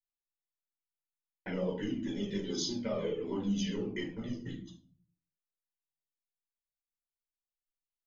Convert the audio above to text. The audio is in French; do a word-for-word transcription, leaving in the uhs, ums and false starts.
Leur but était de séparer religion et politique.